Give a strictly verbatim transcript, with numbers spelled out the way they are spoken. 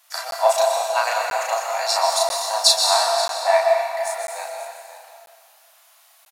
auf der Grundlage der Buchlandweise aus internationalen Werken geführt werden.